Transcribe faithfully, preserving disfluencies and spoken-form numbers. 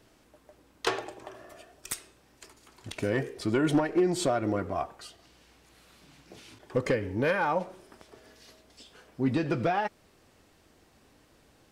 Okay, so there's my inside of my box. Okay, now we did the back.